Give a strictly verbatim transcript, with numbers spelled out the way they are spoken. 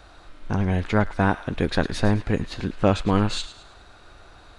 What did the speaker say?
And I'm going to drag that and do exactly the same, put it into the first minus.